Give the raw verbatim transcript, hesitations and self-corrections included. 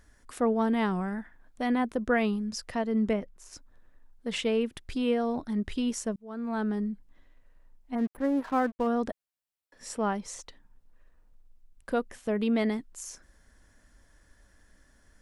for one hour, then add the brains cut in bits, the shaved peel and piece of one lemon, and three hard-boiled eggs sliced. Cook thirty minutes.